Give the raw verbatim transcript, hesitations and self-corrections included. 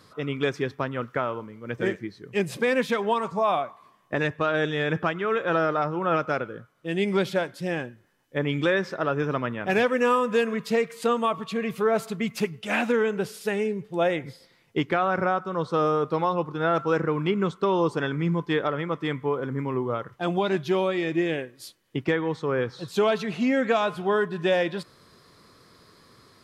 en inglés y español cada domingo en este in, edificio. In Spanish at one o'clock. En, en español a las una de la tarde. In English at ten. En inglés a las diez de la mañana. And every now and then we take some opportunity for us to be together in the same place. Y cada rato nos uh, tomamos la oportunidad de poder reunirnos todos en el mismo al mismo tiempo en el mismo lugar. And what a joy it is. Y qué gozo es. And so as you hear God's word today, just